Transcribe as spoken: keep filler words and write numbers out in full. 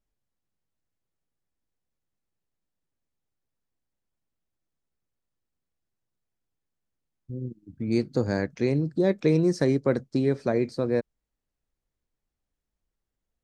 हम्म, ये तो है। ट्रेन, या ट्रेन ही सही पड़ती है, फ्लाइट्स वगैरह।